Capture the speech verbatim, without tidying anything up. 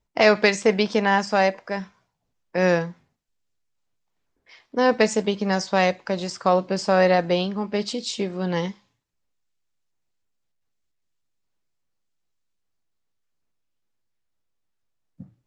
É, eu percebi que na sua época. Ah. Não, eu percebi que na sua época de escola o pessoal era bem competitivo, né?